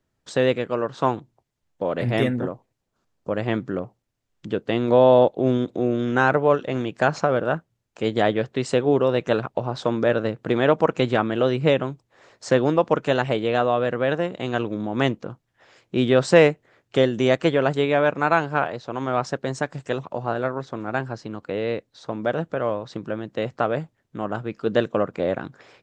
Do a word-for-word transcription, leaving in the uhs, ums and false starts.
sé de qué color son. Por entiendo. ejemplo, por ejemplo, yo tengo un, un árbol en mi casa, ¿verdad? Que ya yo estoy seguro de que las hojas son verdes. Primero porque ya me lo dijeron. Segundo porque las he llegado a ver verdes en algún momento. Y yo sé que el día que yo las llegue a ver naranja, eso no me va a hacer pensar que es que las hojas del árbol son naranjas, sino que son verdes, pero simplemente esta vez no las vi del color que eran.